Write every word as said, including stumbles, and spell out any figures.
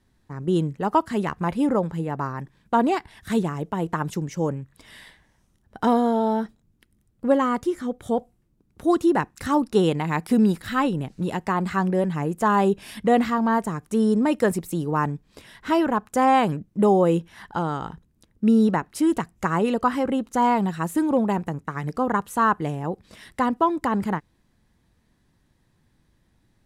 สนามบินแล้วก็ขยับมาที่โรงพยาบาลตอนนี้ขยายไปตามชุมชน เอ่อ เวลาที่เขาพบผู้ที่แบบเข้าเกณฑ์นะคะคือมีไข้เนี่ยมีอาการทางเดินหายใจเดินทางมาจากจีนไม่เกินสิบสี่วันให้รับแจ้งโดยเอ่อมีแบบชื่อจากไกด์แล้วก็ให้รีบแจ้งนะคะซึ่งโรงแรมต่างๆเนี่ยก็รับทราบแล้วการป้องกันขณะ